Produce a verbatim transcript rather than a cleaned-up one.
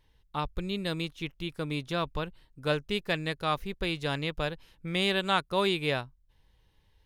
अपनी नमीं चिट्टी कमीजा उप्पर गलती कन्नै कॉफी पेई जाने पर में रन्हाका होई गेआ।